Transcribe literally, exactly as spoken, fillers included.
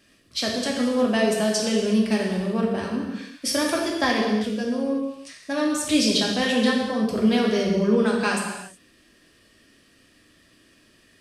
Și atunci când nu vorbeau, existau acele luni în care noi nu vorbeam, îi suram foarte tare, pentru că nu aveam sprijin și apoi ajungeam după un turneu de o lună acasă.